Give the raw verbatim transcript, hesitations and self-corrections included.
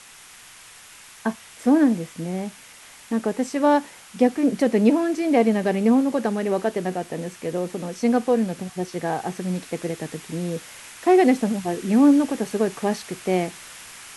あ、そうなんですね。なんか私は逆にちょっと日本人でありながら日本のことあまり分かってなかったんですけど、そのシンガポールの友達が遊びに来てくれた時に、海外の人の方が日本のことすごい詳しくて